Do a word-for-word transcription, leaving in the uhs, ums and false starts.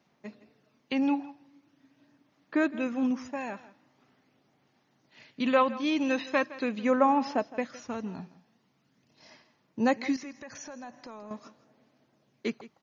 Et nous, que devons-nous faire? Il leur dit, ne faites violence à personne, n'accusez personne à tort, et